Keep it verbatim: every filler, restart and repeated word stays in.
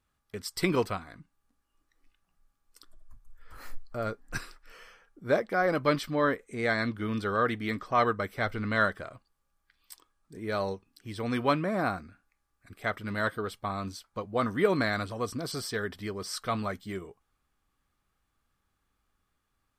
It's Tingle time. Uh, that guy and a bunch more A I M goons are already being clobbered by Captain America. They yell, "He's only one man." And Captain America responds, "But one real man is all that's necessary to deal with scum like you."